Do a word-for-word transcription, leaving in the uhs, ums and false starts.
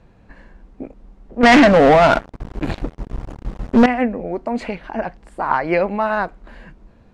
แม่หนูอ่ะแม่หนูต้องใช้ค่ารักษาเยอะมาก